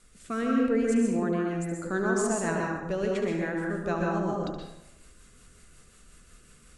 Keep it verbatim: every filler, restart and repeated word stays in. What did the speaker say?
Fine breezy morning as the Colonel set out with Billy Traynor for Belmont.